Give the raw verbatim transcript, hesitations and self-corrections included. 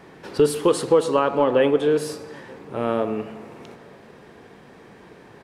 So this supports a lot more languages. Um,